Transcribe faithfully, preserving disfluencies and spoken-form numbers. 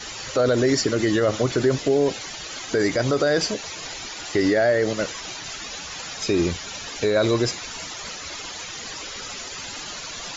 todas las leyes, sino que llevas mucho tiempo dedicándote a eso, que ya es una... Sí, es algo que